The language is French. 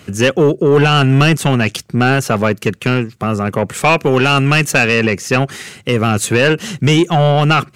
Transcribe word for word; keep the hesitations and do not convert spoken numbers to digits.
Il disait au, au lendemain de son acquittement, ça va être quelqu'un, je pense, encore plus fort. Puis au lendemain de sa réélection éventuelle. Mais on en